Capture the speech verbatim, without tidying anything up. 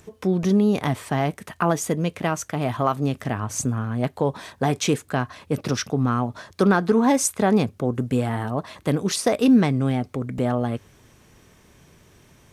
půdný efekt, ale sedmikráska je hlavně krásná, jako léčivka je trošku málo. To na druhé straně podběl, ten už se i jmenuje podbělek.